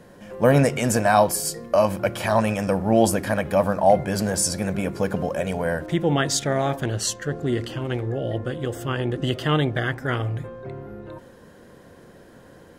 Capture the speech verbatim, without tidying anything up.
Learning the ins and outs of accounting and the rules that kind of govern all business is going to be applicable anywhere. People might start off in a strictly accounting role, but you'll find the accounting background